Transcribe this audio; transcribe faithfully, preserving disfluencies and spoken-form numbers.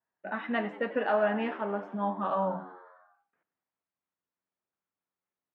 فإحنا الstep الأولانية خلّصناها آه.